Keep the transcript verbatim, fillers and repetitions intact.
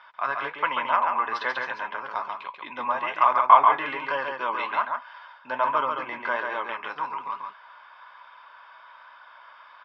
அதை கிளிக் பண்ணீங்கன்னா உங்களுடைய ஸ்டேட்டஸ் என்னன்றது காமிக்கும். இந்த மாதிரி ஆல்ரெடி லிங்க் ஆயிருக்கு அப்படின்னா இந்த நம்பர் வந்து லிங்க் ஆயிருக்கு அப்படின்றது உங்களுக்கு